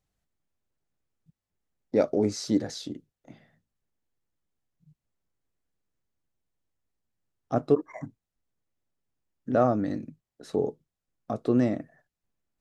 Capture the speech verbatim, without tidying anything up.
いや、美味しいらしい。あと、ラーメン、そう。あとね、